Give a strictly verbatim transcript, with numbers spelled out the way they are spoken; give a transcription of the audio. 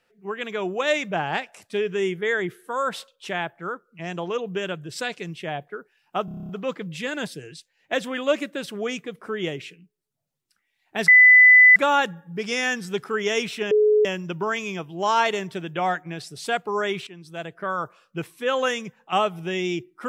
We're going to go way back to the very first chapter and a little bit of the second chapter of the book of Genesis as we look at this week of creation. As God begins the creation and the bringing of light into the darkness, the separations that occur, the filling of the